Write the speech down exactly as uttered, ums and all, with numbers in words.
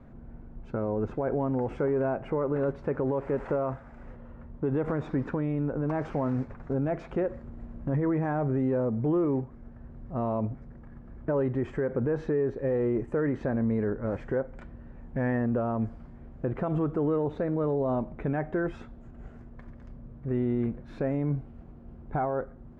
So this white one, we'll show you that shortly. Let's take a look at uh, the difference between the next one, the next kit. Now here we have the uh, blue um, L E D strip, but this is a thirty centimeter uh, strip, and um, it comes with the little same little uh, connectors, the same power